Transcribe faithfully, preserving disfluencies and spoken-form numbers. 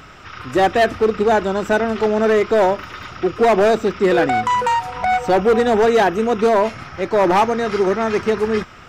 यातायात करुवा जनसाधारण मन में एक उकुआ भय सृष्टि है। सबुदिन भली आज एक अभावन दुर्घटना देखा मिली।